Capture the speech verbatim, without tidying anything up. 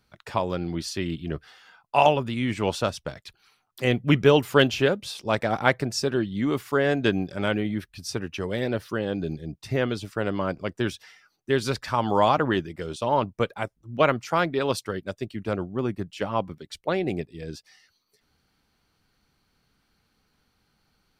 Cullen, we see, you know, all of the usual suspects. And we build friendships. Like I, I consider you a friend, and, and I know you've considered Joanne a friend, and, and Tim is a friend of mine. Like there's there's this camaraderie that goes on. But I, what I'm trying to illustrate, and I think you've done a really good job of explaining it, is